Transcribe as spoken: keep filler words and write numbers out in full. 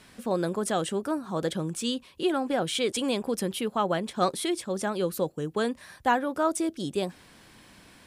是否能够缴出更好的成绩？义隆表示，今年库存去化完成，需求将有所回温，打入高阶笔电。